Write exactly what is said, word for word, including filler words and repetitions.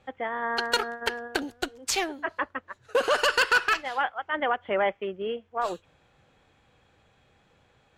짜잔. 짱. 근데 와, 딴 데 와, 제발 씨지. 와,